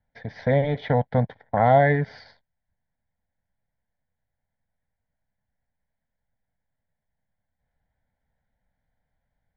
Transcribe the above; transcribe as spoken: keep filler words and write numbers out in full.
Você sente ou tanto faz?